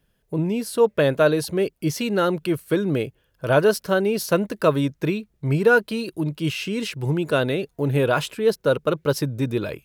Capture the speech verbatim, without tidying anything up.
उन्नीस सौ पैंतालीस में इसी नाम की फ़िल्म में राजस्थानी संत कवयित्री मीरा की उनकी शीर्ष भूमिका ने उन्हें राष्ट्रीय स्तर पर प्रसिद्धि दिलाई।